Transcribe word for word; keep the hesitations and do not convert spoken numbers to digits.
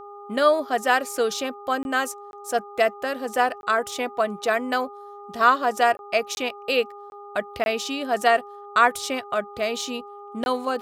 णव हजार सशें पन्नास सत्त्यात्तर हजार आठशें पंच्याण्णव धा हजार एकशें एक अठ्ठ्यांयशीं हजार आठशें अठ्ठ्यांयशीं णव्वद